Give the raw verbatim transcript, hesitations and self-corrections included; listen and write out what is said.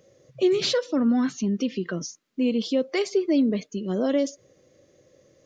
En ella formó a científicos, dirigió tesis de investigadores